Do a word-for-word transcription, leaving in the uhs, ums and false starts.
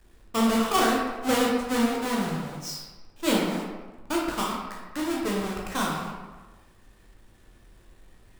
On the hearth lay three animals, hen, a cock, and a bit of cow.